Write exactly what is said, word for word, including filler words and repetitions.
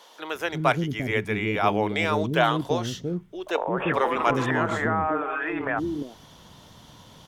Δεν υπάρχει και ιδιαίτερη αγωνία, ούτε άγχος, ούτε προβληματισμός.